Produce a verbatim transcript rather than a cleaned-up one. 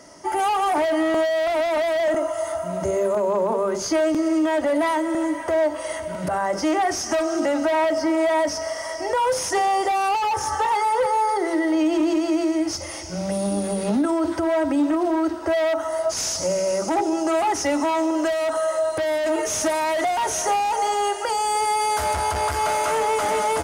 Adelante, vayas donde vayas, no serás feliz. Minuto a minuto, segundo a segundo, pensarás en